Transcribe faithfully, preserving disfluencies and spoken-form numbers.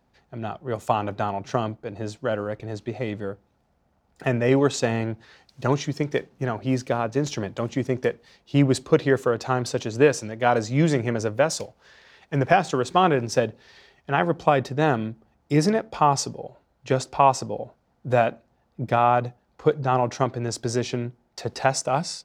am not real fond of Donald Trump and his rhetoric and his behavior. And they were saying, don't you think that, you know, he's God's instrument? Don't you think that he was put here for a time such as this and that God is using him as a vessel? And the pastor responded and said, and I replied to them, isn't it possible, just possible, that God put Donald Trump in this position to test us?